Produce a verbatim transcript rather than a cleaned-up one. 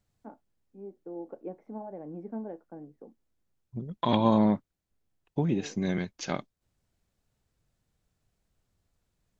あ、えっと、が屋久島までがにじかんぐらいかかるんですよ。ああ、遠いでそう、すね、めっちゃ。